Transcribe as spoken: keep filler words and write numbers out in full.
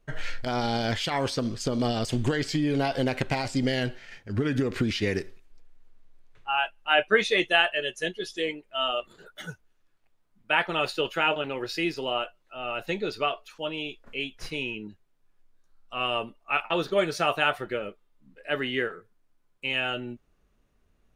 uh, shower some some uh, some grace to you in that in that capacity, man. I really do appreciate it. I I appreciate that, and it's interesting. Uh, back when I was still traveling overseas a lot, uh, I think it was about twenty eighteen. Um, I, I was going to South Africa every year, and